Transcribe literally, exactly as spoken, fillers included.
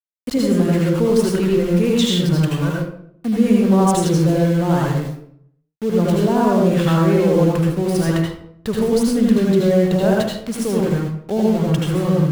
It is a matter of course that people engaged in such work, and being the masters of their own life, would not allow any hurry or want of foresight to force them into enduring dirt, disorder, or want of room.